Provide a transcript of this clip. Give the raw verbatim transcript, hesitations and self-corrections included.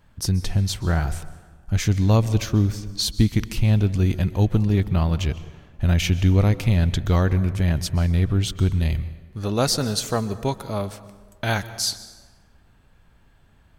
its intense wrath. I should love the truth, speak it candidly, and openly acknowledge it, and I should do what I can to guard and advance my neighbor's good name. The lesson is from the book of Acts.